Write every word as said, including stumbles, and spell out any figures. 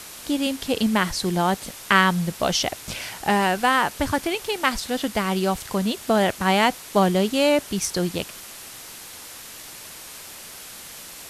گیریم که این محصولات امن باشه و به خاطر اینکه این محصولات رو دریافت کنید باید بالای بیست و یک